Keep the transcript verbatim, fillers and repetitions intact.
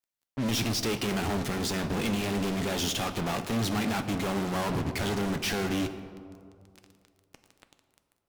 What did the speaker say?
Michigan State game at home, for example, Indiana game you guys just talked about, things might not be going well, but because of their maturity,